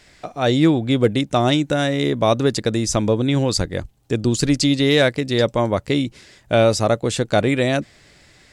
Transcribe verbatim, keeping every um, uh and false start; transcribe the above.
ਆਈ ਹੋਊਗੀ ਵੱਡੀ, ਤਾਂ ਹੀ ਤਾਂ ਇਹ ਬਾਅਦ ਵਿੱਚ ਕਦੀ ਸੰਭਵ ਨਹੀਂ ਹੋ ਸਕਿਆ। ਅਤੇ ਦੂਸਰੀ ਚੀਜ਼ ਇਹ ਆ ਕਿ ਜੇ ਆਪਾਂ ਵਾਕਈ ਸਾਰਾ ਕੁਛ ਕਰ ਹੀ ਰਹੇ ਹਾਂ